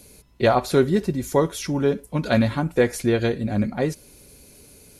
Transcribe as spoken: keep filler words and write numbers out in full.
Er absolvierte die Volksschule und eine Handwerkslehre in einem Eisenwerk.